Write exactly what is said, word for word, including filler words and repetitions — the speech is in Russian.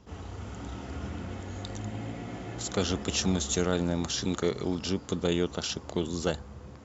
скажи почему стиральная машинка эл джи подает ошибку з